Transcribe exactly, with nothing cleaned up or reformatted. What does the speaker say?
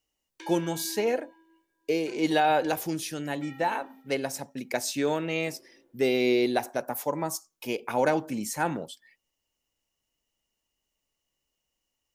conocer eh, la, la funcionalidad de las aplicaciones, de las plataformas que ahora utilizamos.